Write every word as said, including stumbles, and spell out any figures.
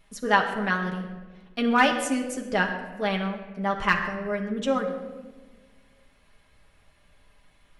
without formality, and white suits of duck, flannel, and alpaca were in the majority.